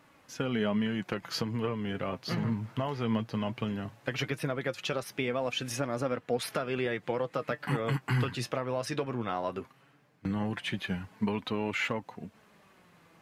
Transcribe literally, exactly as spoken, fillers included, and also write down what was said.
Celý a milý, tak som veľmi rád. Som, mm. Naozaj ma to naplňa. Takže keď si napríklad včera spieval a všetci sa na záver postavili, aj porota, tak to ti spravilo asi dobrú náladu. No určite. Bol to šok.